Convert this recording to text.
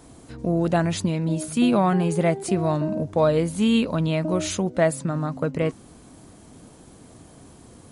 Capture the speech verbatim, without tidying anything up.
U današnjoj emisiji o neizrecivom u poeziji, o Njegošu, pesmama koje pre